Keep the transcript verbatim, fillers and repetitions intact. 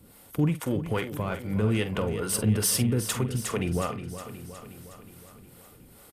forty-four point five million dollars in December twenty twenty-one.